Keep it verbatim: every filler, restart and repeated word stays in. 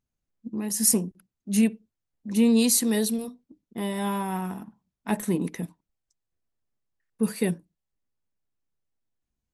Mas assim, de, de início mesmo é a, a clínica. Por quê?